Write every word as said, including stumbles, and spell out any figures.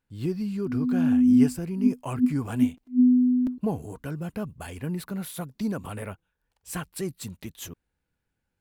यदि यो ढोका यसरी नै अड्कियो भने म होटलबाट बाहिर निस्कन सक्दिनँ भनेर साँच्चै चिन्तित छु।